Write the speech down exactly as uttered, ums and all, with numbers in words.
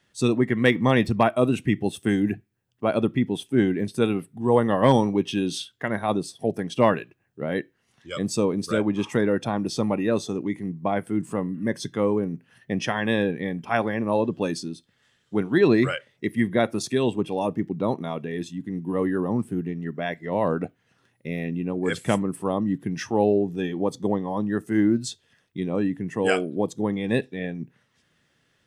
so that we can make money to buy other people's food, buy other people's food instead of growing our own, which is kind of how this whole thing started, right? Yep. And so instead right. we just trade our time to somebody else so that we can buy food from Mexico and, and China and, and Thailand and all other places. When really, right. if you've got the skills, which a lot of people don't nowadays, you can grow your own food in your backyard and you know where if, it's coming from. You control the what's going on in your foods. You know, you control yeah. what's going in it. And